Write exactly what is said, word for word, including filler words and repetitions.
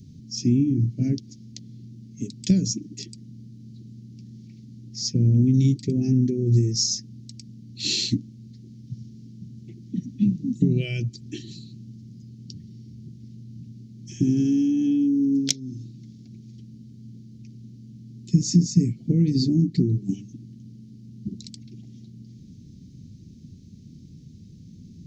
See, in fact, it doesn't. So we need to undo this. What? Um, this is a horizontal one.